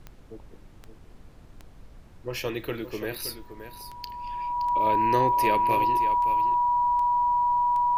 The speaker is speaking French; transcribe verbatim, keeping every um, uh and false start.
Moi je suis en école de commerce, à Nantes et à Paris.